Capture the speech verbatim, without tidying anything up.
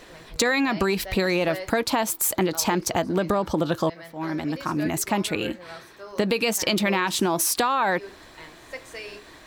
during a brief period of protests and attempt at liberal political reform in the communist country. The biggest international star